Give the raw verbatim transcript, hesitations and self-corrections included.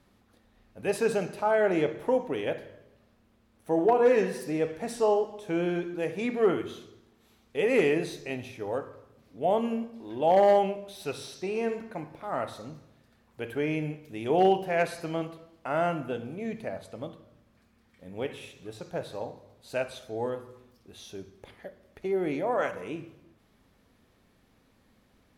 And this is entirely appropriate for what is the epistle to the Hebrews. It is, in short, one long, sustained comparison between the Old Testament and the New Testament, in which this epistle sets forth the superiority